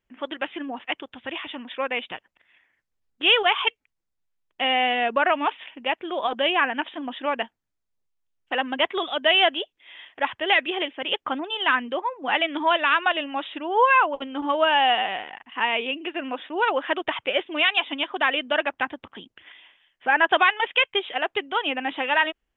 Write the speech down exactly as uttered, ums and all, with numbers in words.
فاضل بس الموافقات والتصاريح عشان المشروع ده يشتغل. جه واحد آه بره مصر جات له قضيه على نفس المشروع ده، فلما جات له القضيه دي راح طلع بيها للفريق القانوني اللي عندهم وقال ان هو اللي عمل المشروع وان هو هينجز المشروع وخده تحت اسمه يعني عشان ياخد عليه الدرجه بتاعه التقييم. فانا طبعا ما سكتش، قلبت الدنيا، ده انا شغال عليه